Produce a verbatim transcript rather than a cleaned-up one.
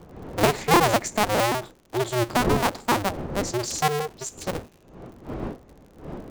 Les fûts extérieurs ont une commande à trois bancs et sont seulement pistillés.